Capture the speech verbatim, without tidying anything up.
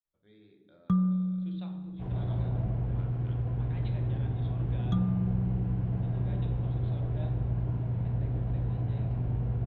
Tapi uh, susah untuk diterangkan. Makanya kan jalan di surga.